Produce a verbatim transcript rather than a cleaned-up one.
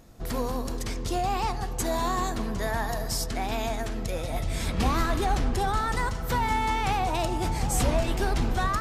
Can't understand it. Now you're gone.